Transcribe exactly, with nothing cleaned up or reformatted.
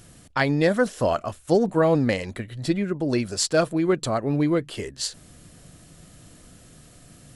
I never thought a full-grown man could continue to believe the stuff we were taught when we were kids.